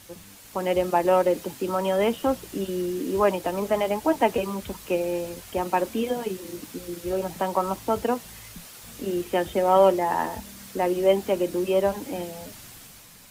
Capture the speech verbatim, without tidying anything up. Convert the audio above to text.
poner en valor el testimonio de ellos y, y bueno, y también tener en cuenta que hay muchos que, que han partido y, y hoy no están con nosotros y se han llevado la, la vivencia que tuvieron eh,